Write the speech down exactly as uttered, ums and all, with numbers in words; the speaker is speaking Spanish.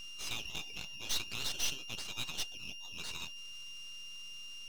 Los ingresos son percibidos como publicidad.